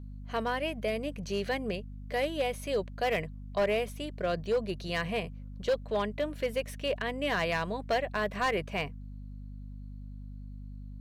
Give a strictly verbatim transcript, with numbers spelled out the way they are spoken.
हमारे दैनिक जीवन में कई ऐसे उपकरण और ऐसी प्रौद्योगिकियां हैं जो क्वांटम फिजिक्स के अन्य आयामों पर आधारित हैं।